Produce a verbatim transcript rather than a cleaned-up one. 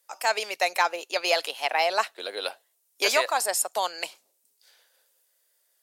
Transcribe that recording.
kävi miten kävi ja vieläkin hereillä. Kyllä, kyllä. Ja, ja jokaisessa tonni.